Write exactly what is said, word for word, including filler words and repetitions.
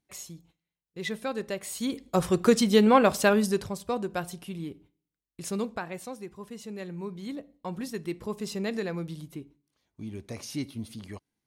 Taxi. Les chauffeurs de taxi offrent quotidiennement leurs services de transport de particuliers. Ils sont donc par essence des professionnels mobiles, en plus d'être des professionnels de la mobilité. Oui, le taxi est une figure